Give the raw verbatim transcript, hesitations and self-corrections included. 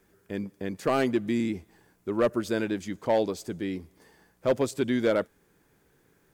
and, and trying to be the representatives you've called us to be. Help us to do that. I